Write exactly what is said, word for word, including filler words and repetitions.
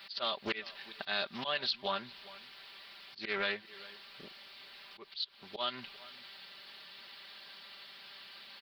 start with uh, minus one, zero, whoops, one,